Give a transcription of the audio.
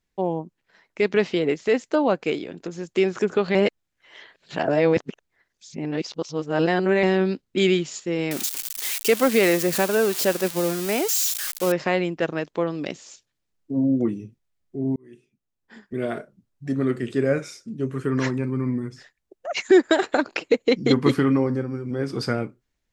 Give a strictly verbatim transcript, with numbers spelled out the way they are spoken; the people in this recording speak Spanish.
O ¿qué prefieres, esto o aquello? Entonces tienes que escoger. Rara, güey. Si no hay esposos, dale hambre. Y dice, ¿qué prefieres, dejar de ducharte por un mes o dejar el internet por un mes? Uy, uy. Mira, dime lo que quieras. Yo prefiero no bañarme en un mes. Ok. Yo prefiero no bañarme en un mes. O sea,